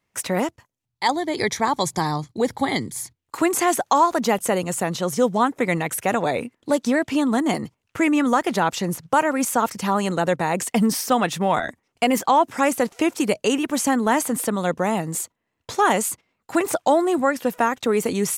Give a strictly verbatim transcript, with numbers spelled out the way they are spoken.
Next trip? Elevate your travel style with Quince. Quince has all the jet-setting essentials you'll want for your next getaway, like European linen, premium luggage options, buttery soft Italian leather bags, and so much more. And is all priced at fifty to eighty percent less than similar brands. Plus, Quince only works with factories that use